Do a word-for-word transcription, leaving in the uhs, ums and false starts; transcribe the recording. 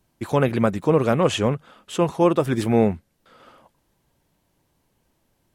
τυχόν εγκληματικών οργανώσεων στον χώρο του αθλητισμού.